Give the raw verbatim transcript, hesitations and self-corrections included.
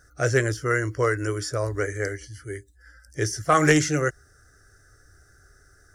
I think it's very important that we celebrate Heritage Week. It's the foundation of our